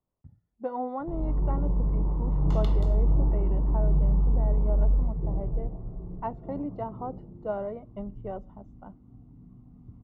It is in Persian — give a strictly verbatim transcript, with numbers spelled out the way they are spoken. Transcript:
به عنوان یک زن سفیدپوست با گرایش غیرتراجنسی در ایالات متحده از خیلی جهات دارای امتیاز هستم.